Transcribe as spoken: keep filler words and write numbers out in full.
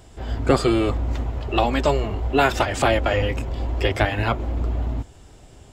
ก็คือเราไม่ต้องลากสายไฟไปไกลๆนะครับ